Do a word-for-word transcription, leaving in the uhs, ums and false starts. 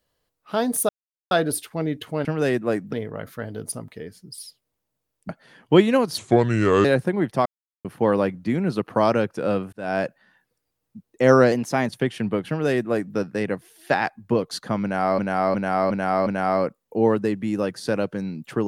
hindsight is twenty twenty. Remember, they like me, right, friend, in some cases. Well, you know what's funny? I think we've talked before. Like Dune is a product of that era in science fiction books. Remember, they like the they'd have fat books coming out and out and out and out and out, or they'd be like set up in trilogy.